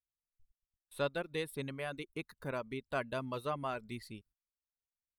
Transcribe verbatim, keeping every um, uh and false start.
ਸਦਰ ਦੇ ਸਿਨਮਿਆਂ ਦੀ ਇਕ ਖਰਾਬੀ ਤੁਹਾਡਾ ਮਜ਼ਾ ਮਾਰਦੀ ਸੀ.